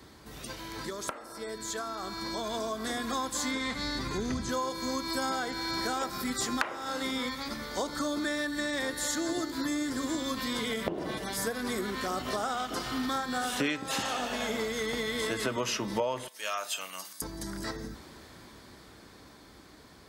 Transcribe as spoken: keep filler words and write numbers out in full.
Još se sjećam one noći, u džoku taj kafić mali, oko mene čudni ljudi, crnim kapama na glavi. Se se boš u bos piaciono.